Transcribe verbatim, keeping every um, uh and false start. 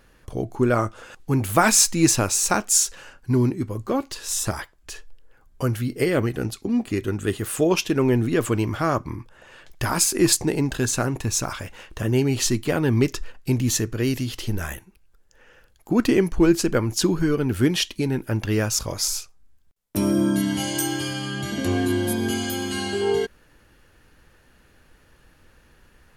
Procula. Und was dieser Satz nun über Gott sagt und wie er mit uns umgeht und welche Vorstellungen wir von ihm haben, das ist eine interessante Sache. Da nehme ich Sie gerne mit in diese Predigt hinein. Gute Impulse beim Zuhören wünscht Ihnen Andreas Ross.